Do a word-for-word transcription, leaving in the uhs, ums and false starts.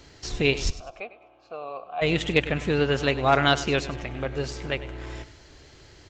face. Okay, so I used to get confused with this like Varanasi or something, but this like